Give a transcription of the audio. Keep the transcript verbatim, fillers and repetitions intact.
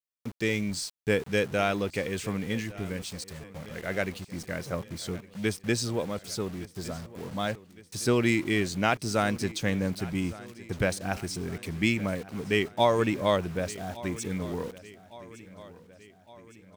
things that, that, that I look at is from an injury prevention standpoint. Like, I got to keep these guys healthy. So this this is what my facility is designed for. My facility is not designed to train them to be the best athletes that they can be. My they already are the best athletes in the world.